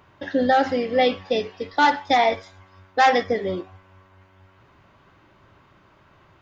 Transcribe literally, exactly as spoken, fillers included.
Closely related to content relativity.